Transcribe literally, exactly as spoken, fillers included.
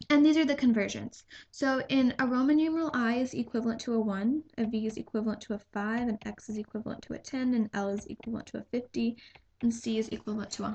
And these are the conversions. So in a Roman numeral, I is equivalent to a one, a V is equivalent to a five, and X is equivalent to a ten, and L is equivalent to a fifty, and C is equivalent to one